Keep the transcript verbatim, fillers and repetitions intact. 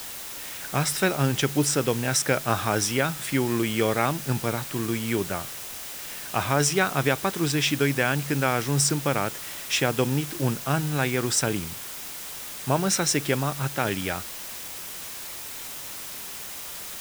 Astfel a început să domnească Ahazia, fiul lui Ioram, împăratul lui Iuda. Ahazia avea patruzeci și doi de ani când a ajuns împărat și a domnit un an la Ierusalim. Mama sa se chema Atalia.